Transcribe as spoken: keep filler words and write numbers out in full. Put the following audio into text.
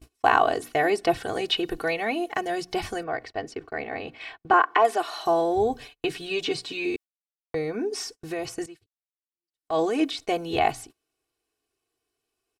flowers. There is definitely cheaper greenery and there is definitely more expensive greenery. But as a whole, if you just use rooms versus if you use foliage, then yes,